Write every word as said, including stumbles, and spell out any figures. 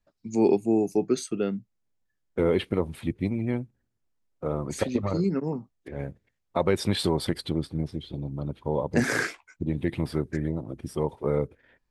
Wo, wo, wo bist du denn? Äh, ich bin auf den Philippinen hier. Ähm, ich sag dir mal, Philippinen, oh. ja, aber jetzt nicht so sextouristmäßig, sondern meine Frau arbeitet für die Entwicklungshilfe hier. Die ist auch äh,